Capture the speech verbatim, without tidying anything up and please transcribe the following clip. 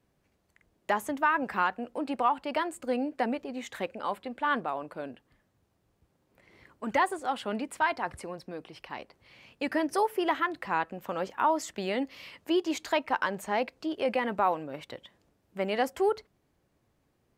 Das sind Wagenkarten und die braucht ihr ganz dringend, damit ihr die Strecken auf dem Plan bauen könnt. Und das ist auch schon die zweite Aktionsmöglichkeit. Ihr könnt so viele Handkarten von euch ausspielen, wie die Strecke anzeigt, die ihr gerne bauen möchtet. Wenn ihr das tut,